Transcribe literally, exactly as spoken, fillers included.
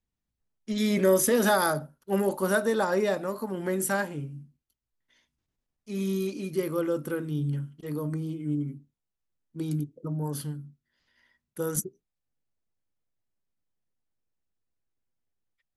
Y no sé, o sea, como cosas de la vida, ¿no? Como un mensaje. Y, y llegó el otro niño, llegó mi, mi, mi niño hermoso. Entonces,